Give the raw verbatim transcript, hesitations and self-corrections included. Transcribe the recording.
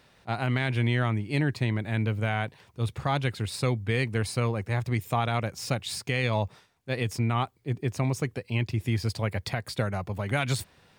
uh, Imagineer on the entertainment end of that, those projects are so big. They're so like, they have to be thought out at such scale that it's not, it, it's almost like the antithesis to like a tech startup of like, ah, just